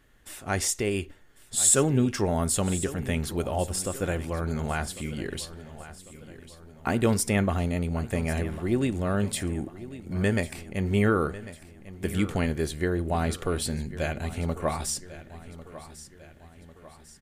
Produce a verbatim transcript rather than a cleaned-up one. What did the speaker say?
I stay so neutral on so many different things with all the stuff that I've learned in the last few years. I don't stand behind any one thing, and I really learned to mimic and mirror the viewpoint of this very wise person that I came across.